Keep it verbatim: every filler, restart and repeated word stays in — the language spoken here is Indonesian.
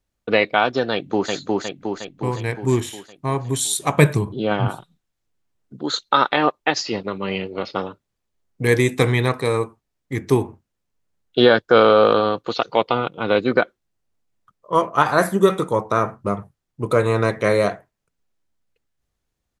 Naik aja, naik bus, naik bus, naik bus, naik Oh, bus, naik naik bus. bus. Oh, bus apa itu? Bus. Ya, bus A L S ya namanya, nggak salah. Dari terminal ke itu. Iya, ke pusat kota ada juga. Oh, A L S juga ke kota, Bang. Bukannya naik kayak